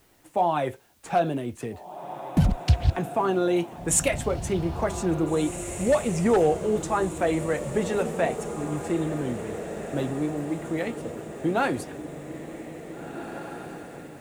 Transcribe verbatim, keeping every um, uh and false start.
five terminated. And finally, the Sketchwork T V question of the week. What is your all-time favourite visual effect that you've seen in a movie? Maybe we will recreate it. Who knows?